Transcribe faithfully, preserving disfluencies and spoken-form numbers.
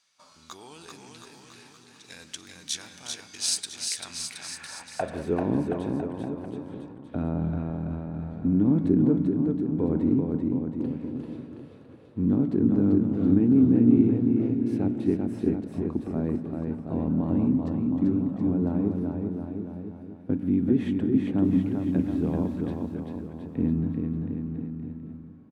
Goal in uh, doing japa is to become absorbed, uh, not in the, in the body, not in the many, many subjects that occupy our mind during our life, but we wish to become absorbed in, in